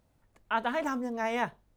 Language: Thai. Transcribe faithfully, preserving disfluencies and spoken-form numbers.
อาจจะให้ทำยังไงอะ